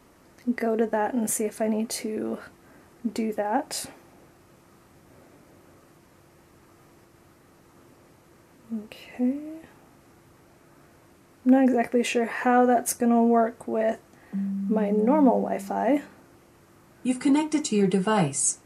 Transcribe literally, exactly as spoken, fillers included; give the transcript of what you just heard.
go to that and see if I need to do that. Okay. I'm not exactly sure how that's going to work with my normal Wi-Fi. You've connected to your device.